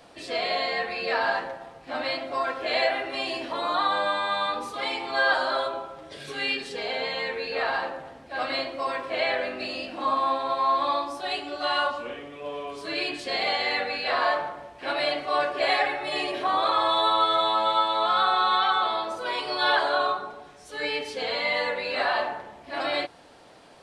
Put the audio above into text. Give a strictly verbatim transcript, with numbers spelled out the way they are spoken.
Chariot, coming for carry me home. Swing low, sweet chariot, coming for carry me home. Swing low, swing low, sweet chariot, coming for carry me home. Swing low, sweet chariot, coming.